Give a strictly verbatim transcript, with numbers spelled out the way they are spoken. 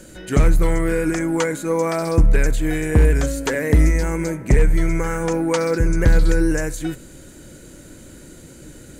Drugs don't really work, so I hope that you're here to stay. I'ma give you my whole world and never let you